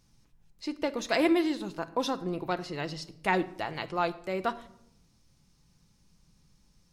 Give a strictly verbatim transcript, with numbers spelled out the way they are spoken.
Sitten, koska eihän me siis osata, osata niin kuin varsinaisesti käyttää näitä laitteita,